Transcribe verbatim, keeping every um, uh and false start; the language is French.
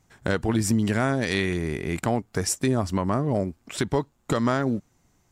euh, pour les immigrants est, est contesté en ce moment. On ne sait pas comment ou